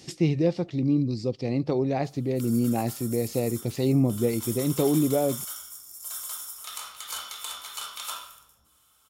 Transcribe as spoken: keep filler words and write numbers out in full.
استهدافك لمين بالظبط؟ يعني انت قول لي عايز تبيع لمين، عايز تبيع سعري تسعير مبدئي كده، انت قول لي بقى.